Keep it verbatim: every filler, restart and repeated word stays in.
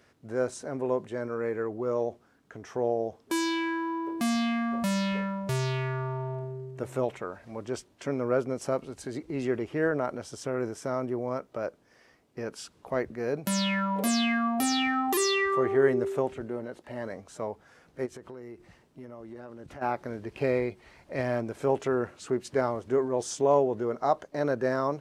this envelope generator will control the filter. And we'll just turn the resonance up so it's easier to hear, not necessarily the sound you want, but it's quite good for hearing the filter doing its panning. So basically, you know, you have an attack and a decay, and the filter sweeps down. Let's do it real slow. We'll do an up and a down,